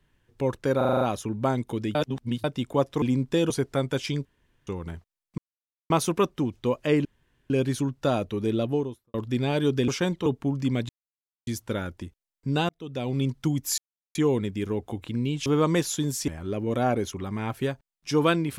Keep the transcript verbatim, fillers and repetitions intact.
porterà sul banco dei adubicati quattro l'intero settantacinque persone, ma soprattutto è il risultato del lavoro straordinario del centro pool di magistrati, nato da un'intuizione di Rocco Chinnici, aveva messo insieme a lavorare sulla mafia Giovanni